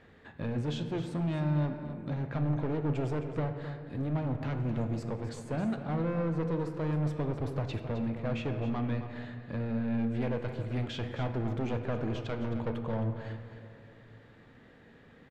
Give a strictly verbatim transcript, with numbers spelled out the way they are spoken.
Zeszyty w sumie Camuncoliego, Giuseppe nie mają tak widowiskowych scen, ale za to dostajemy sporo postaci w pełnej krasie, bo mamy e, wiele takich większych kadrów, duże kadry z czarną kotką.